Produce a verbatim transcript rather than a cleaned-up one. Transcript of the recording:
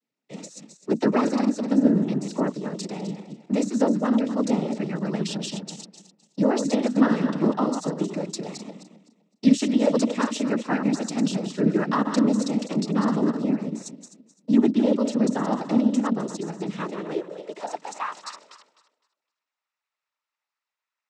With the rise of the moon in Scorpio today, this is a wonderful day for your relationships. Your state of mind will also be good today. You should be able to capture your partner's attention through your optimistic and novel appearance. You would be able to resolve any troubles you have been having lately because of this attitude.